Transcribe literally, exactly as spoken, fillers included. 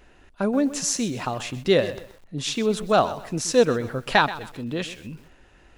I went to see how she did, and she was well, considering her captive condition.